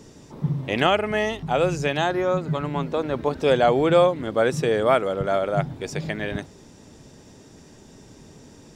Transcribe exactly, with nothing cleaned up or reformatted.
Enorme, a dos escenarios, con un montón de puestos de laburo. Me parece bárbaro, la verdad, que se generen.